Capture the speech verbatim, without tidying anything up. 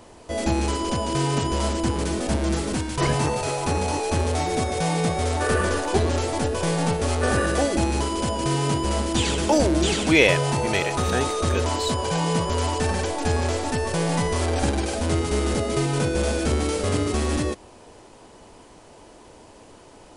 Oh, yeah, we made it. Thank goodness.